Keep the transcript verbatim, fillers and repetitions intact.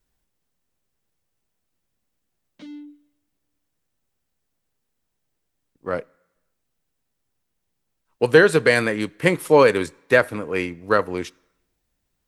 Right. Well, there's a band that you Pink Floyd was definitely revolution